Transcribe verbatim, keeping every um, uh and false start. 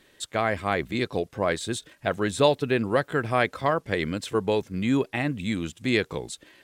Sky-high vehicle prices have resulted in record-high car payments for both new and used vehicles.